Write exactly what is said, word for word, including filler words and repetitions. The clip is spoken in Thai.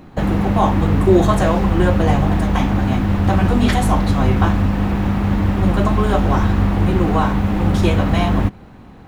แต่กูก็บอกมึงกูเข้าใจว่ามึงเลือกไปแล้วว่ามันจะแต่งมาไงแต่มันก็มีแค่สองช้อยป่ะมึงก็ต้องเลือกว่ะไม่รู้อ่ะมึงเคลียร์กับแม่หมด